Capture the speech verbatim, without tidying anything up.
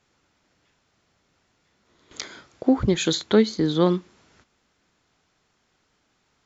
кухня шестой сезон